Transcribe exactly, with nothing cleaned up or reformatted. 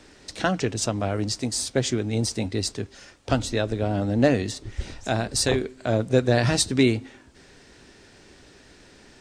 It's counter to some of our instincts, especially when the instinct is to punch the other guy on the nose. Uh, so uh, th there has to be